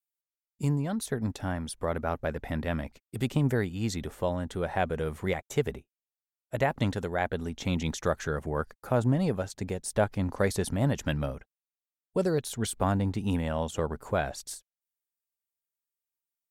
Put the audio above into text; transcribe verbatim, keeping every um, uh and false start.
In the uncertain times brought about by the pandemic, it became very easy to fall into a habit of reactivity. Adapting to the rapidly changing structure of work caused many of us to get stuck in crisis management mode, whether it's responding to emails or requests.